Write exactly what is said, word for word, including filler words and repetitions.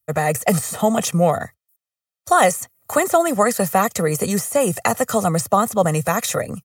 bags, and so much more. Plus, Quince only works with factories that use safe, ethical, and responsible manufacturing.